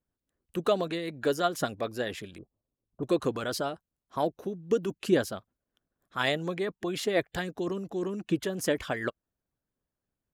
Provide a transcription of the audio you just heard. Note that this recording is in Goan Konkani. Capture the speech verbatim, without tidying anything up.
तुका मगे एक गजाल सांगपाक जाय आशिल्ली. तुका खबर आसा, हांव खूब्ब दुख्खी आसां. हायेन मगे पयशे एकठांय करून करून किचन सॅट हाडलो